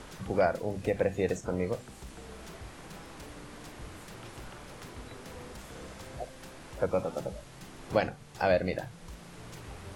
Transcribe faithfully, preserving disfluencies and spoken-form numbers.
jugar un ¿qué prefieres conmigo? Toco, toco, toco. Bueno, a ver, mira.